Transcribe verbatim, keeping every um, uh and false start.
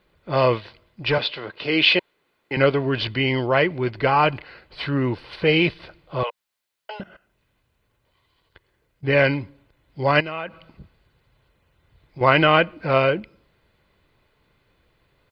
of justification, in other words, being right with God through faith alone, then why not, why not uh,